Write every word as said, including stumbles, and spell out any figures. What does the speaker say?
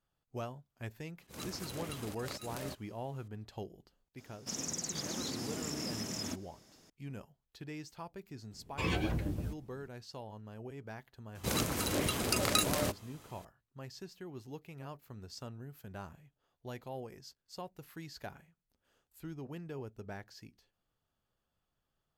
Well, I think this is one of the worst lies we all have been told, because you can never be literally anything you want. You know, today's topic is inspired by a little bird I saw on my way back to my home. New car. My sister was looking out from the sunroof and I, like always, sought the free sky through the window at the back seat.